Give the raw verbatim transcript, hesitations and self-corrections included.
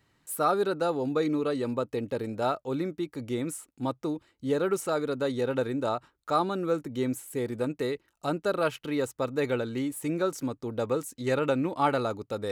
ಸಾವಿರದ ಒಂಬೈನೂರ ಎಂಬತ್ತೆಂಟರಿಂದ Olympic games ಮತ್ತು ಎರಡು ಸಾವಿರದ ಎರಡರಿಂದ ಕಾಮನ್ವೆಲ್ತ್ ಗೇಮ್ಸ್ ಸೇರಿದಂತೆ ಅಂತಾರಾಷ್ಟ್ರೀಯ ಸ್ಪರ್ಧೆಗಳಲ್ಲಿ ಸಿಂಗಲ್ಸ್ ಮತ್ತು ಡಬಲ್ಸ್ ಎರಡನ್ನೂ ಆಡಲಾಗುತ್ತದೆ.